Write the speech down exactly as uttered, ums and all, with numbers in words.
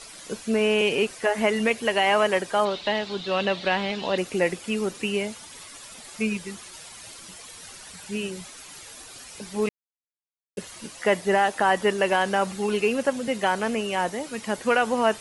उसमें एक हेलमेट लगाया हुआ लड़का होता है, वो जॉन अब्राहम, और एक लड़की होती है। जी। जी। भूल कजरा काजल लगाना भूल गई, मतलब मुझे गाना नहीं याद है, बट हाँ थोड़ा बहुत